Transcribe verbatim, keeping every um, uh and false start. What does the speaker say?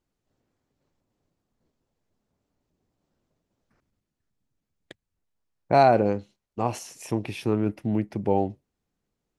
Cara, nossa, isso é um questionamento muito bom.